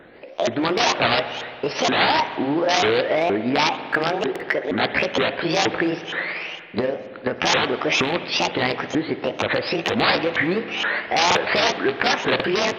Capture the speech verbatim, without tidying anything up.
Elle demandait à apparaître. Et c'est là où euh, euh, il a comment maltraité à plusieurs reprises de, de parents de cochons. Chacun écoute, c'était pas facile pour moi. Et depuis, euh, faire le poste, la prière